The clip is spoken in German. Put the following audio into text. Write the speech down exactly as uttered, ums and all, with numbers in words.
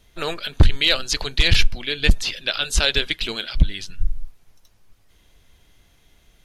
Die Spannung an Primär- und Sekundärspule lässt sich an der Anzahl der Wicklungen ablesen.